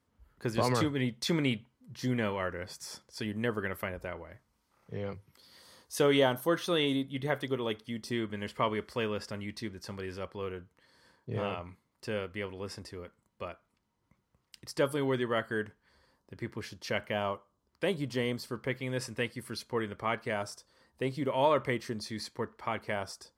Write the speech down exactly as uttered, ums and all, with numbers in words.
Because there's Bummer. too many too many Juno artists, so you're never going to find it that way. Yeah. So yeah, unfortunately, you'd have to go to like YouTube, and there's probably a playlist on YouTube that somebody's uploaded yeah. um, to be able to listen to it. But it's definitely a worthy record that people should check out. Thank you, James, for picking this, and thank you for supporting the podcast. Thank you to all our patrons who support the podcast